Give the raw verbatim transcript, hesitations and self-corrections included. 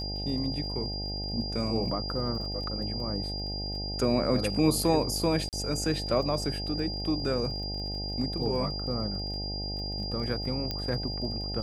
que me indicou. Então... Pô, bacana, bacana demais. Então, é ela tipo é um som, som ancestral. Nossa, eu estudei tudo dela. Muito Pô, boa. Bacana. Então já tem um certo público também.